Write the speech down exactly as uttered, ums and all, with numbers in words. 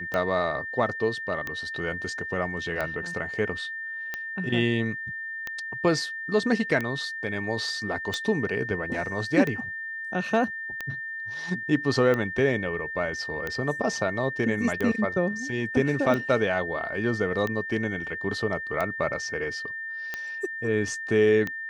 rentaba cuartos para los estudiantes que fuéramos llegando Ajá, extranjeros. ajá. Y pues los mexicanos tenemos la costumbre de bañarnos diario. Ajá, Y pues obviamente en Europa eso, eso no pasa, ¿no? es Tienen mayor falta, distinto. sí, tienen falta de agua. Ellos de verdad no tienen el recurso natural para hacer eso. Este,